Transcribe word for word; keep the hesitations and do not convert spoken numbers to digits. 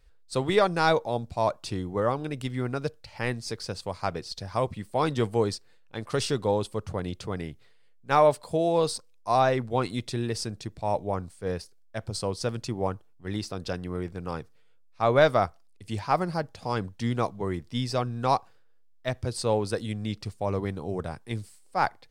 So we are now on part two, where I'm going to give you another ten successful habits to help you find your voice and crush your goals for twenty twenty. Now, of course, I want you to listen to part one first, episode seventy-one, released on January the ninth. However, if you haven't had time, do not worry. These are not episodes that you need to follow in order. In fact,